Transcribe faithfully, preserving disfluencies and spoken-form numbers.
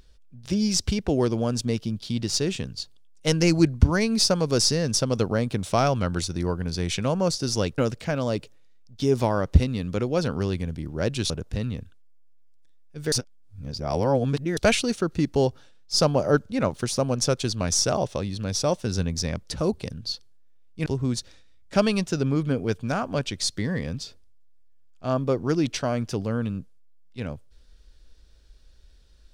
these people were the ones making key decisions. And they would bring some of us in, some of the rank and file members of the organization, almost as like, you know, the kind of like give our opinion, but it wasn't really going to be registered opinion. Especially for people somewhat, or, you know, for someone such as myself, I'll use myself as an example, tokens, you know, who's coming into the movement with not much experience, um, but really trying to learn and, you know,